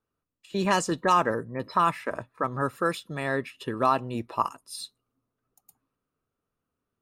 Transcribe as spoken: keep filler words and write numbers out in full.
She has a daughter, Natasha, from her first marriage to Rodney Potts.